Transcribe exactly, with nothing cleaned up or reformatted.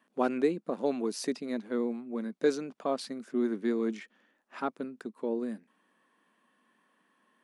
One day Pahom was sitting at home when a peasant passing through the village happened to call in.